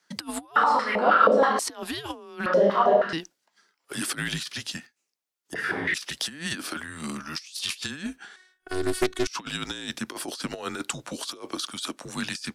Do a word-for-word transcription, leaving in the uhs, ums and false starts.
de voir son école comme ça servir euh, le territoire d'à côté. Il a fallu l'expliquer. Il a fallu l'expliquer, il a fallu euh, le justifier. Euh, le fait que je sois lyonnais n'était pas forcément un atout pour ça, parce que ça pouvait laisser